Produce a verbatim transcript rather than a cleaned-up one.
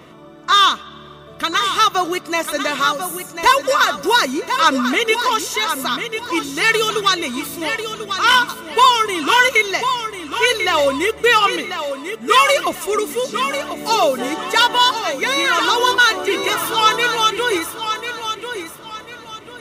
Ah, can I have a witness in the house? Tẹ́wọ́ àdúrà yìí, àmì ní kò ṣe sà. Ìlérí Olúwa lè yí fún ọ. Ah, bọ́ọ̀rìn lórí ilẹ̀. Ilẹ̀ ò ní gbé ọmì. Lórí òfurufú, ò ní jábọ́. Ìrànlọ́wọ́ máa dìde fún ọ nínú ọdún yìí.